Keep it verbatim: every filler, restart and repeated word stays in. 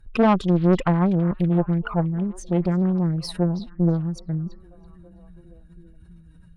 Gladly would I or any of my comrades lay down our lives for your husband.